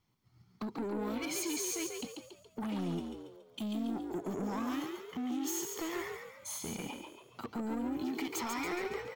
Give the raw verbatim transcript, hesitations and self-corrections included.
What is he saying? Wait, and what? Mister? Say, wouldn't you get tired?